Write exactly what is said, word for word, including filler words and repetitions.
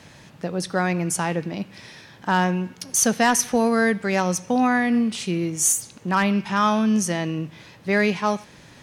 that was growing inside of me. Um, so fast forward, Brielle is born. She's nine pounds and very healthy.